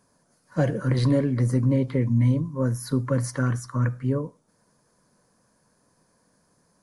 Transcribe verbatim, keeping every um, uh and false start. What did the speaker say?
Her original designated name was Superstar Scorpio.